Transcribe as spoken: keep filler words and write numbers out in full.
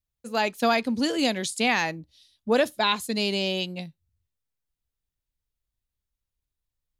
Like, so I completely understand. What a fascinating